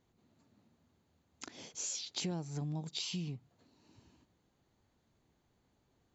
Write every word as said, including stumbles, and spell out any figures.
сейчас замолчи